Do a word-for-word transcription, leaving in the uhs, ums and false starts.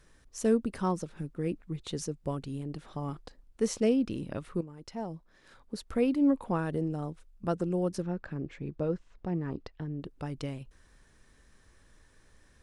So because of her great riches of body and of heart, this lady, of whom I tell, was prayed and required in love by the lords of her country, both by night and by day.